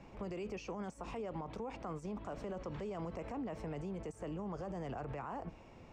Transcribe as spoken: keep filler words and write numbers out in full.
مديرية الشؤون الصحية بمطروح تنظيم قافلة طبية متكاملة في مدينة السلوم غدا الأربعاء